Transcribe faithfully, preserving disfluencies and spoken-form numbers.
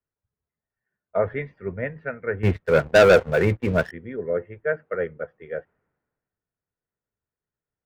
Els instruments enregistren dades marítimes i biològiques per a investigació.